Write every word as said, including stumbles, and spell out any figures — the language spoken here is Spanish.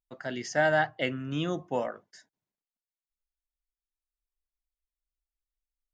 localizada en Newport.